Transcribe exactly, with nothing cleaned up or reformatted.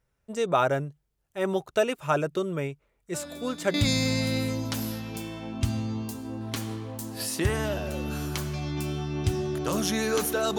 जे ॿारनि ऐं मुख़्तलिफ़ हालतुनि में स्कूल छॾण